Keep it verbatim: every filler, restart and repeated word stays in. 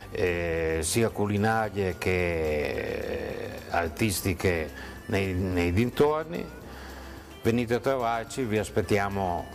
eh, sia culinarie che artistiche nei, nei dintorni. Venite a trovarci, vi aspettiamo